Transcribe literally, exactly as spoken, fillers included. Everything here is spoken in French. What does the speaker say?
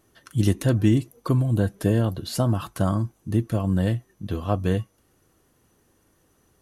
Il est abbé commendataire de Saint-Martin d'Épernay de Rabais.